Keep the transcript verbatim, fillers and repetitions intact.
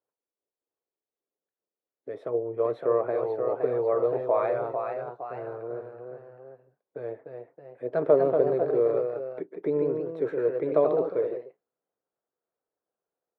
对，像羽毛球，还有我会玩轮滑呀，嗯，对对对，单排轮和那个冰冰就是冰刀都可以。